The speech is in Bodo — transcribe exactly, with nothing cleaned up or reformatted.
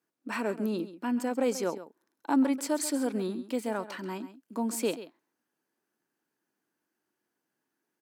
भारतनि पान्जाब रायजोआव अमृतसर सोहोरनि गेजेराव थानाय गंसे